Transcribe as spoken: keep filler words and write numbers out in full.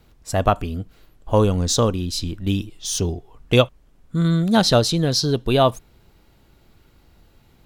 塞巴饼好用的数字是二、四、六。嗯，要小心的是不要